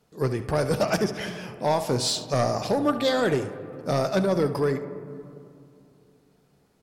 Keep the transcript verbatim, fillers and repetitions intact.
or the privatized office. Uh, Homer Garrity, uh, another great